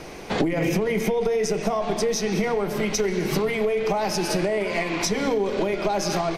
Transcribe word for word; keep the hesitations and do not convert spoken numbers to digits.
We have three full days of competition here. We're featuring three weight classes today and two weight classes on